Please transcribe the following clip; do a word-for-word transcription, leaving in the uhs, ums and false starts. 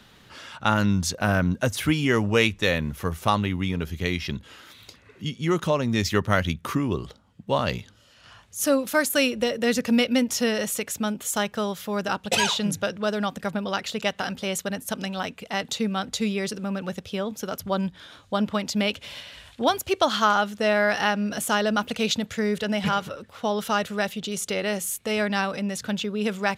and um, a three-year wait then for family reunification. You're calling this, your party, cruel. Why? So firstly, the, there's a commitment to a six-month cycle for the applications, but whether or not the government will actually get that in place when it's something like uh, two month, two years at the moment with appeal. So that's one one point to make. Once people have their um, asylum application approved and they have qualified for refugee status, they are now in this country. We have rec-